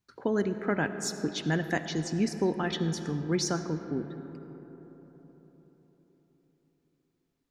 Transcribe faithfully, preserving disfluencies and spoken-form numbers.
Quality products, which manufactures useful items from recycled wood.